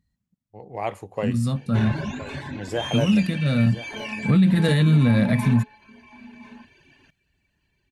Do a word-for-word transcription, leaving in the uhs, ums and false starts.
و- وعارفه كويس. بالظبط أيوة. مش زي طب قول لي حالاتك. كده، قول لي كده إيه الأكل